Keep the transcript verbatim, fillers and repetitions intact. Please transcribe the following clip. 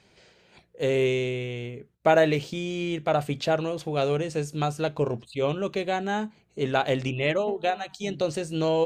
Eh, para elegir, para fichar nuevos jugadores, es más la corrupción lo que gana, el, la- el dinero gana aquí, entonces no,